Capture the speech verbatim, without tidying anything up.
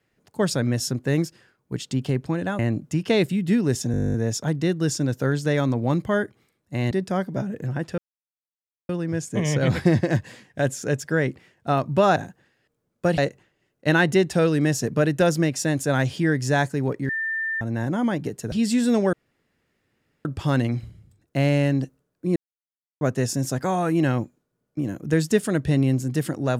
Of course, I missed some things, which D K pointed out. And D K, if you do listen to this, I did listen to Thursday on the one part and did talk about it, and I totally missed it. So that's that's great. Uh, but but I, and I did totally miss it, but it does make sense, and I hear exactly what you're on that, and I might get to that. He's using the word punning, and you know about this, and it's like, oh, you know, you know, there's different opinions and different levels